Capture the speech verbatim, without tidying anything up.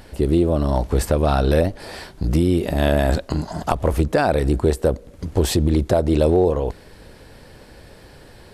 che vivono questa valle di eh, approfittare di questa possibilità di lavoro.